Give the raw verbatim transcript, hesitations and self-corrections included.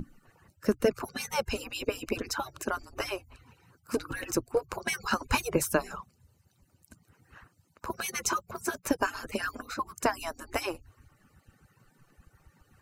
그때 포맨의 베이비 베이비를 처음 들었는데 그 노래를 듣고 포맨 광팬이 됐어요. 포맨의 첫 콘서트가 대학로 소극장이었는데